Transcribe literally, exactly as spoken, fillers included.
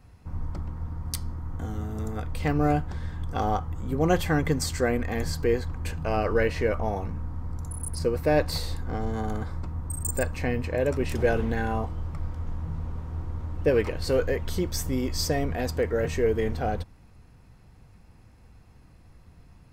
Uh, camera, uh, you want to turn constrain aspect uh, ratio on. So with that, uh, with that change added, we should be able to now. There we go. So it keeps the same aspect ratio the entire time.